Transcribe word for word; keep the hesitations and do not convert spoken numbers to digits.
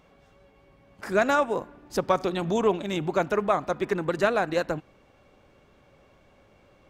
Kerana apa? Sepatutnya burung ini bukan terbang, tapi kena berjalan di atas.